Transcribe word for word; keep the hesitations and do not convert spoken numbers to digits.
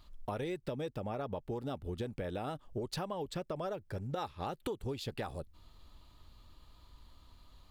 અરે, તમે તમારા બપોરના ભોજન પહેલાં ઓછામાં ઓછા તમારા ગંદા હાથ તો ધોઈ શક્યા હોત.